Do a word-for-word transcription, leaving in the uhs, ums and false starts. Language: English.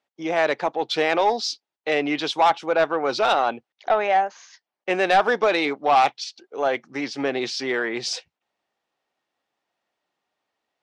you had a couple channels and you just watched whatever was on. Oh, yes. And then everybody watched, like, these miniseries.